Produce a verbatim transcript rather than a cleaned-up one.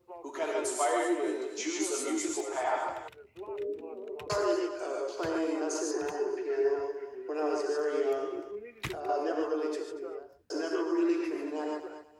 who kind of inspired you to choose a musical path? I started uh, playing messing around with the piano when I was very young. I uh, never really took, never really connected